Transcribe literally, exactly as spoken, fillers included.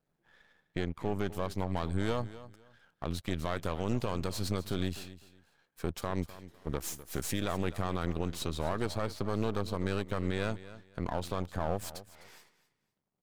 Während Covid war es nochmal höher. Alles geht weiter runter und das ist natürlich für Trump oder für viele Amerikaner ein Grund zur Sorge. Das heißt aber nur, dass Amerika mehr im Ausland kauft